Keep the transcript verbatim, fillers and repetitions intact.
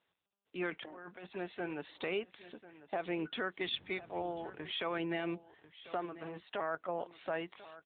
your tour business in the States, having Turkish people, showing them some of the historical sites